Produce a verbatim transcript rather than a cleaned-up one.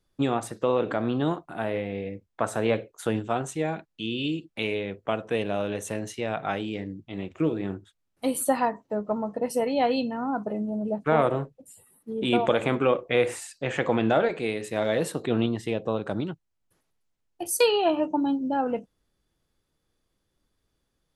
niño hace todo el camino, eh, pasaría su infancia y eh, parte de la adolescencia ahí en, en el club, digamos. Exacto, como crecería ahí, ¿no? Aprendiendo las cosas Claro. y Y, por todo. ejemplo, ¿es, es recomendable que se haga eso, que un niño siga todo el camino? Eh, Sí, es recomendable,